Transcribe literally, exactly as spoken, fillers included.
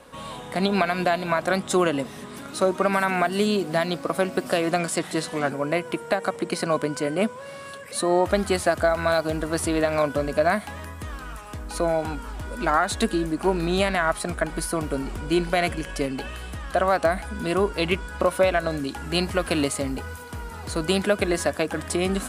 కానీ మనం దాన్ని మాత్రం చూడలేం. సో ఇప్పుడు మనం మళ్ళీ దాన్ని ప్రొఫైల్ పిక్ ఏ విధంగా set చేసుకోవాలనుకోండి, tick talk application open చేయండి. సో ఓపెన్ చేశాక మనకు ఇంటర్ఫేస్ ఈ విధంగా ఉంటుంది కదా. సో లాస్ట్కి మీకు మీ అనే ఆప్షన్ కనిపిస్తూ ఉంటుంది, దీనిపైన క్లిక్ చేయండి. తర్వాత మీరు ఎడిట్ ప్రొఫైల్ అని ఉంది, దీంట్లోకి వెళ్ళేసేయండి. సో దీంట్లోకి వెళ్ళేసాక ఇక్కడ చేంజ్